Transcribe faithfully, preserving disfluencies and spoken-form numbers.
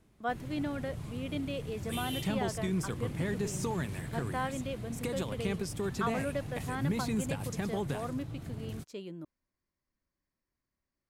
വധുവിനോട് വീടിന്റെ യജമാനത്തിയാകാൻ അഭ്യർത്ഥിക്കുകയും ഭർത്താവിന്റെ ബന്ധുക്കൾക്കിടയിൽ അവളുടെ പ്രധാന പങ്കിനെക്കുറിച്ച് ഓർമ്മിപ്പിക്കുകയും ചെയ്യുന്നു.